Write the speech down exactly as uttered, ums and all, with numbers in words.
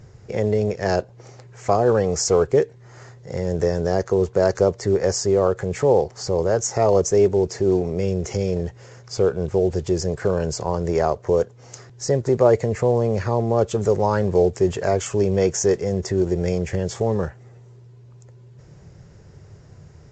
ending at firing circuit, and then that goes back up to S C R control. So that's how it's able to maintain certain voltages and currents on the output, simply by controlling how much of the line voltage actually makes it into the main transformer.